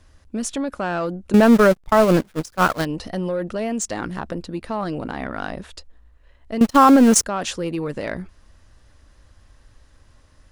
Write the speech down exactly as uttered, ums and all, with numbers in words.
Mister MacLeod, the Member of Parliament from Scotland, and Lord Lansdowne happened to be calling when I arrived, and Tom and the Scotch lady were there.